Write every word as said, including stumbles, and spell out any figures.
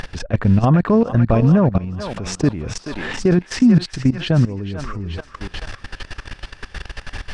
is economical and by no means fastidious, yet it seems to be generally approved.